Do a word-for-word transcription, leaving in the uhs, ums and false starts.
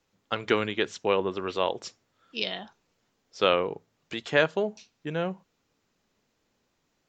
I'm going to get spoiled as a result. Yeah. So be careful, you know?